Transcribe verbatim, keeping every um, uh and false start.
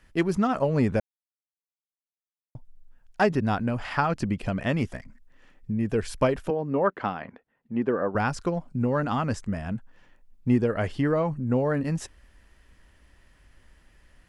It was not only that I did not know how to become anything, neither spiteful nor kind, neither a rascal nor an honest man, neither a hero nor an innocent.